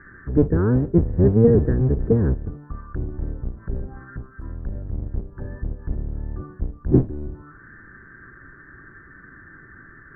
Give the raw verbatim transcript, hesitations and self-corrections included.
Guitar is heavier than the cap.